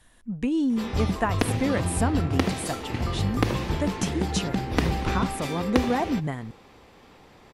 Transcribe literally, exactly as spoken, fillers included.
B. If thy spirit summon thee to subjugation, the teacher and apostle of the red men.